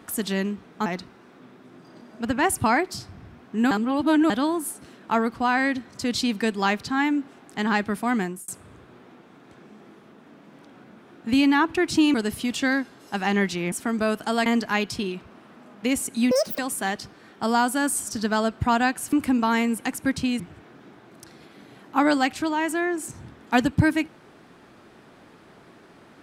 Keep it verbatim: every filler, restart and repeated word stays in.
oxygen outside. But the best part, no metals are required to achieve good lifetime and high performance. The Enapter team for the future of energy from both electric and I T. This unique skill set allows us to develop products that combines expertise. Our electrolyzers are the perfect